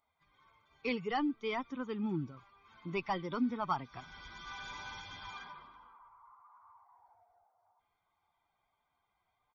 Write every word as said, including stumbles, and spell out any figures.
El Gran Teatro del Mundo, de Calderón de la Barca.